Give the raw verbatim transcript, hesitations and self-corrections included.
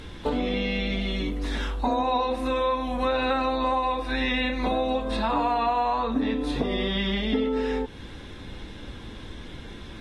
Of the well of immortality.